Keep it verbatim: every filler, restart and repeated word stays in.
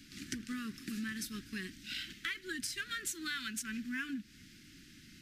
We're broke. We might as well quit. I blew two months' allowance on ground